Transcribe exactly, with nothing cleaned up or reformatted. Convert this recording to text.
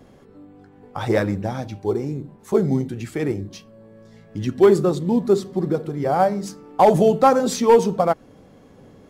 A realidade, porém, foi muito diferente. E depois das lutas purgatoriais, ao voltar ansioso para